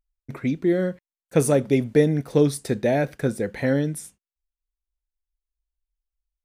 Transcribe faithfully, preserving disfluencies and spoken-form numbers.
creepier because like they've been close to death because their parents